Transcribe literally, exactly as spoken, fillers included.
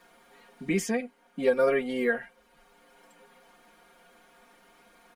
Vice y Another Year.